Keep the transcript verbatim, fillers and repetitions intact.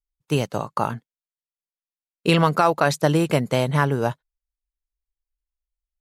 tietoakaan. Ilman kaukaista liikenteen hälyä